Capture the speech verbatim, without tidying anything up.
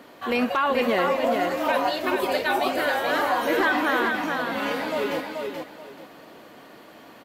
เล็งเป้ากันใหญ่ฝั่งนี้ทำกิจกรรมไม่ทำไม่ทำค่ะ